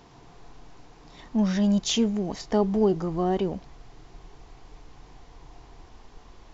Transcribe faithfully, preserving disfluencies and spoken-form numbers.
уже ничего с тобой говорю